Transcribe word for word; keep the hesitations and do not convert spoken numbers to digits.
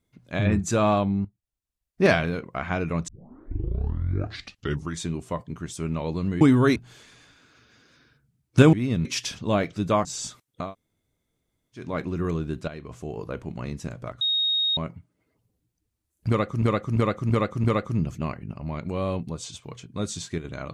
And, mm. um, yeah, I had it on watched every single fucking Christopher Nolan movie. We read then we reached like the dark, uh, like literally the day before they put my internet back. Like, but I couldn't, but I couldn't, but I couldn't, but I couldn't, but I couldn't have known. I'm like, well, let's just watch it. Let's just get it out of